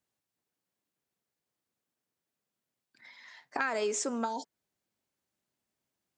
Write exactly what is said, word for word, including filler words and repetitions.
Cara, isso mar